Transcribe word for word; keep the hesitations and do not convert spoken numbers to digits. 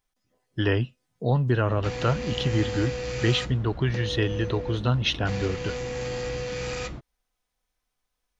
Ley, on bir Aralık'ta iki virgül beş bin dokuz yüz elli dokuz'dan işlem gördü.